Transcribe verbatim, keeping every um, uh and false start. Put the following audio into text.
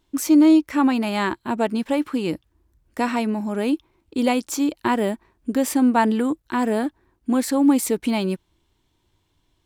बांसिनै खामायनाया आबादनिफ्राय फैयो, गाहाय महरै इलायची आरो गोसोम बानलु आरो मोसौ मैसो फिनायनिफ्राय।